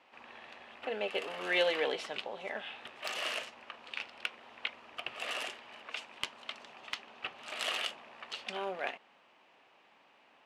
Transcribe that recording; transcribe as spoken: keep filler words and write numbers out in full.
I'm going to make it really, really simple here. All right.